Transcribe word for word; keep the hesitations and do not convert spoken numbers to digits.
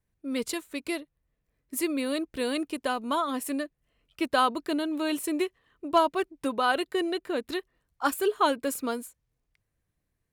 مےٚ چھےٚ فکر ز میٲنۍ پرٛٲنۍ کتاب ما آسہ نہٕ کتابہٕ کٕنن وٲلۍ سٕنٛد باپت دوبارٕ کننہٕ خٲطرٕ اصل حالتس منٛز۔